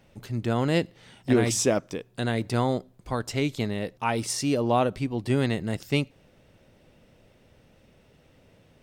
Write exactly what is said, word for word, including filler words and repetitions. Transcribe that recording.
condone it. And you accept I, it. And I don't partake in it. I see a lot of people doing it, and I think